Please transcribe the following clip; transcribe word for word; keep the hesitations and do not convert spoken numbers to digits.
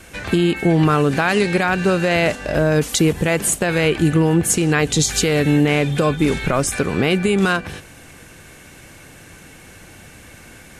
i u malo dalje gradove čije predstave i glumci najčešće ne dobiju prostor u medijima.